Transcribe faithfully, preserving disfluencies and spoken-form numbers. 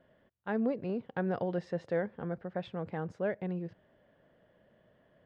I'm Whitney. I'm the oldest sister. I'm a professional counselor and a youth